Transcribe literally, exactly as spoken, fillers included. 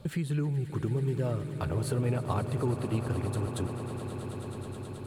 ఫీజులు మీ కుటుంబం మీద అనవసరమైన ఆర్థిక ఒత్తిడి కలిగించవచ్చు.